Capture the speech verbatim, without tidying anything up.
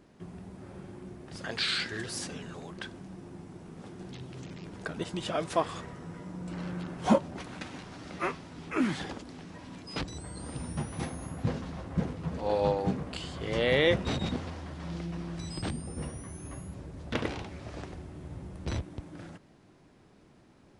Das ist ein Schlüsselnot. Kann ich nicht einfach... Okay.